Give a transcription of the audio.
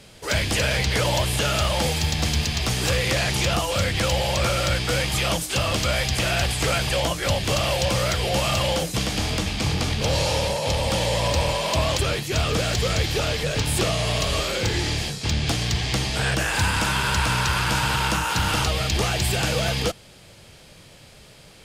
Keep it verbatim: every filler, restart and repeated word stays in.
Redeem yourself. The echo in your head makes you still make dead, stripped of your power and wealth. Oh, take out everything inside, and I'll replace it with